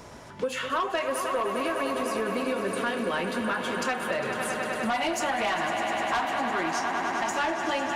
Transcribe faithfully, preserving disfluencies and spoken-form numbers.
Which how Vegascroll rearranges your video in the timeline to match your text edits. My name's Ariana. I'm from Greece. I started playing